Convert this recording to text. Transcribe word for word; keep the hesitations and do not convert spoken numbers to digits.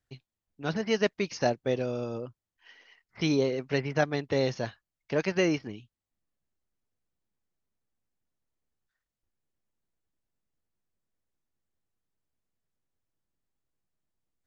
No sé si es de Pixar, pero sí, eh, precisamente esa. Creo que es de Disney.